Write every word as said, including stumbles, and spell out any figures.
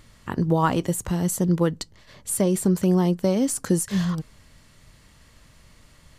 and why this person would say something like this, because mm-hmm.